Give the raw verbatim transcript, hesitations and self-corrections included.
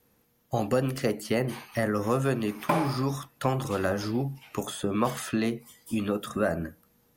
En bonne chrétienne, elle revenait toujours tendre la joue pour se morfler une autre vanne.